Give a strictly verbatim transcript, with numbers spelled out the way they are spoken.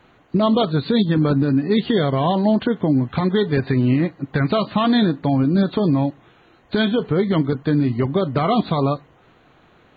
Number the same but then a year long trick on concrete the thing, then that's honey in the tone, no. Then the program got then yoga daran sala.